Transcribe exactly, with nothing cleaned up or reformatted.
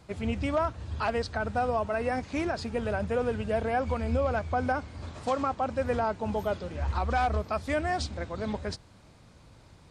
En definitiva, ha descartado a Bryan Gil, así que el delantero del Villarreal con el nueve a la espalda forma parte de la convocatoria. Habrá rotaciones, recordemos que el